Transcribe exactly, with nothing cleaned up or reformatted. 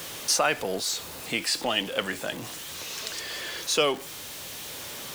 disciples, he explained everything. So